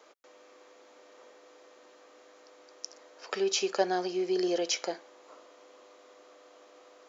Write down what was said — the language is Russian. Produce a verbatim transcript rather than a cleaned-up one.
включи канал ювелирочка